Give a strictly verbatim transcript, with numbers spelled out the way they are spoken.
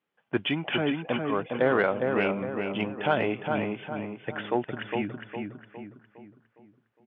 The Jingtai Emperor's area named Jingtai means exalted view.